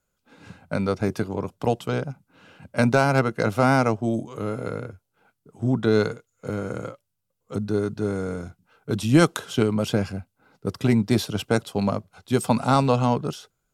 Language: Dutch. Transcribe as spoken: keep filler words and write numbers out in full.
En dat heet tegenwoordig Protware. En daar heb ik ervaren hoe, uh, hoe de, uh, de, de, het juk, zullen we maar zeggen, dat klinkt disrespectvol, maar het juk van aandeelhouders